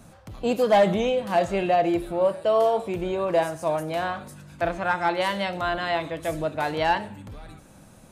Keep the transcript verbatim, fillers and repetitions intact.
Itu tadi hasil dari foto, video, dan soundnya. Terserah kalian yang mana yang cocok buat kalian.